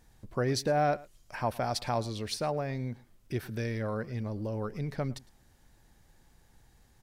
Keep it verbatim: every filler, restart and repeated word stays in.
appraised at, how fast houses are selling, if they are in a lower income